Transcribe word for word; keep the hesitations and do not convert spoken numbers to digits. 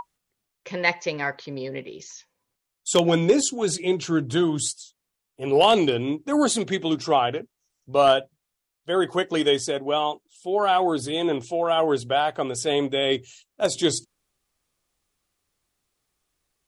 connecting our communities. So when this was introduced in London, there were some people who tried it, but very quickly they said, well, four hours in and four hours back on the same day, that's just